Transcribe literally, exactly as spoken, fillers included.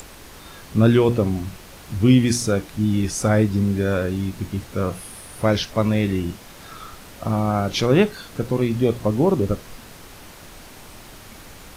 налетом вывесок и сайдинга и каких-то фальш-панелей. А человек, который идет по городу, это